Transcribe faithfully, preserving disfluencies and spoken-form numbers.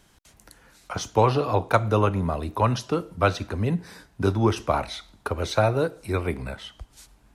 Es posa al cap de l'animal i consta, bàsicament, de dues parts: cabeçada i regnes.